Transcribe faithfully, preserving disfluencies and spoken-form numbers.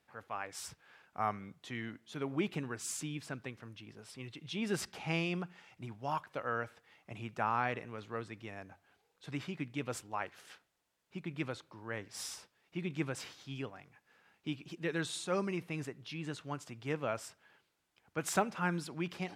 sacrifice um, to so that we can receive something from Jesus. You know, J- Jesus came and he walked the earth and he died and was rose again so that he could give us life. He could give us grace. He could give us healing. He, he, there's so many things that Jesus wants to give us, but sometimes we can't